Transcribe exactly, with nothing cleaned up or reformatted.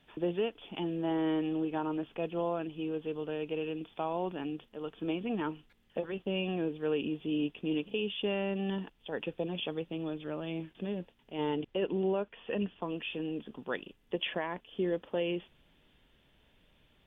visit, and then we got on the schedule, and he was able to get it installed, and it looks amazing now. Everything was really easy communication, start to finish, everything was really smooth, and it looks and functions great. The track he replaced